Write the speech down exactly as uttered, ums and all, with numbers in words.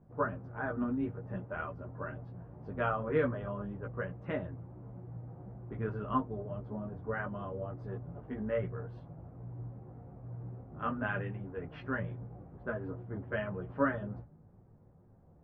prints. I have no need for ten thousand prints. The guy over here may only need to print ten because his uncle wants one, his grandma wants it, and a few neighbors. I'm not in either extreme. It's not just a few family friends.